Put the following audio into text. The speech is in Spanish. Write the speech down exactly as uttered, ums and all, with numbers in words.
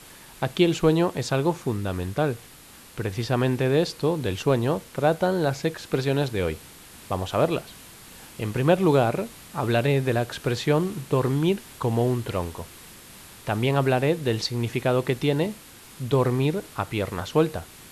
Aquí el sueño es algo fundamental. Precisamente de esto, del sueño, tratan las expresiones de hoy. Vamos a verlas. En primer lugar, hablaré de la expresión dormir como un tronco. También hablaré del significado que tiene dormir a pierna suelta.